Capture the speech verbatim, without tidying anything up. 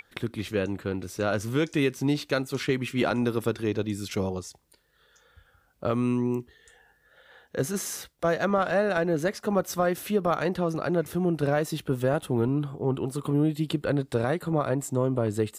glücklich werden könntest. Ja, es wirkte jetzt nicht ganz so schäbig wie andere Vertreter dieses Genres. Ähm, es ist bei M R L eine sechs Komma vierundzwanzig bei eintausendeinhundertfünfunddreißig Bewertungen und unsere Community gibt eine drei Komma neunzehn bei sechzig